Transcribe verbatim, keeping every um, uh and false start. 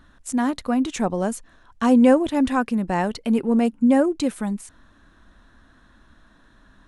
It's not going to trouble us. I know what I'm talking about, and it will make no difference.